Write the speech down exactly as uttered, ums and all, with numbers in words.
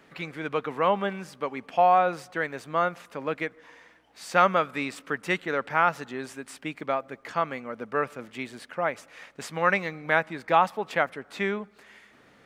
Looking through the book of Romans, but we pause during this month to look at some of these particular passages that speak about the coming or the birth of Jesus Christ. This morning in Matthew's Gospel, chapter two,